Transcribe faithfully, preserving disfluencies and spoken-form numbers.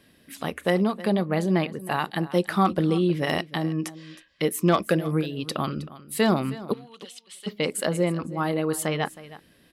like they're not going to resonate with that, and they can't believe it, and it's not going to read on film. All the specifics, as in why they would say that